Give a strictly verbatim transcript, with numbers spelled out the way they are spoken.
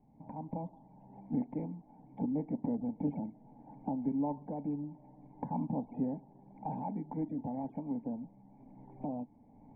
campus. We came to make a presentation on the Log Garden campus here. I had a great interaction with them. Uh,